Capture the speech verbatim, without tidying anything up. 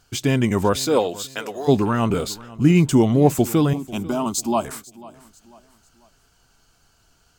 understanding of ourselves and the world around us, leading to a more fulfilling and balanced life.